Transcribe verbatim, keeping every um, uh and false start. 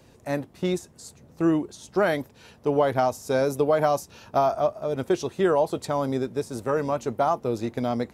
and peace through strength, the White House says. The White House, uh, an official here also telling me that this is very much about those economic